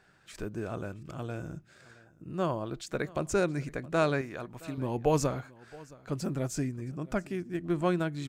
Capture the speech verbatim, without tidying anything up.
wtedy, ale, ale no, ale czterech pancernych i tak dalej, albo filmy o obozach koncentracyjnych. No takie jakby wojna gdzieś